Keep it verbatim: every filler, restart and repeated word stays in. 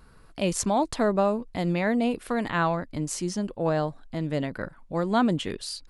A small turbo and marinate for an hour in seasoned oil and vinegar or lemon juice.